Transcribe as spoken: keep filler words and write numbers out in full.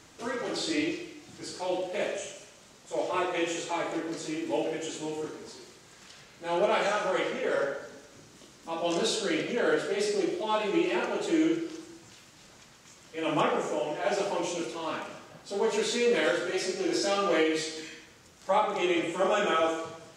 Frequency is called pitch. So high pitch is high frequency, low pitch is low frequency. Now what I have right here, up on this screen here, is basically plotting the amplitude in a microphone as a function of time. So what you're seeing there is basically the sound waves propagating from my mouth